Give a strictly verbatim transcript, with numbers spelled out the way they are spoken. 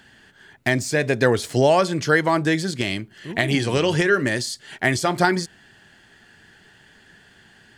and said that there was flaws in Trayvon Diggs' game, Ooh. and he's a little hit or miss, and sometimes